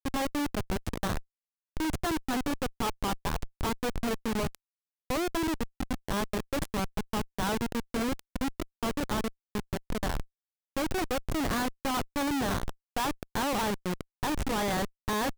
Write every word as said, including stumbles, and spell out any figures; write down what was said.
That's L I Z S Y S as